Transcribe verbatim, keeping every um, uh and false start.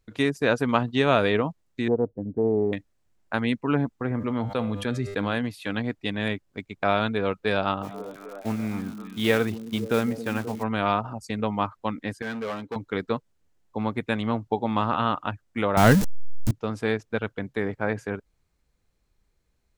que se hace más llevadero si de repente, a mí por, ej- por ejemplo me gusta mucho el sistema de misiones que tiene de, de que cada vendedor te da un tier distinto de misiones conforme vas haciendo más con ese vendedor en concreto, como que te anima un poco más a, a explorar, entonces de repente deja de ser